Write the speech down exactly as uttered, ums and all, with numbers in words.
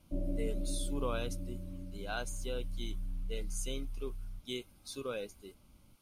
del suroeste de Asia que del centro y suroeste.